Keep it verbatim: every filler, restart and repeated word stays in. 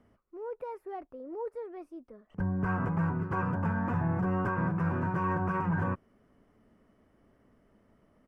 Mucha suerte y muchos besitos.